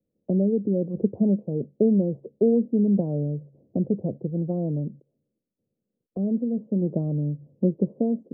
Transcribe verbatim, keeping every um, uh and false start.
and they would be able to penetrate almost all human barriers and protective environments. Angela Shinigami was the first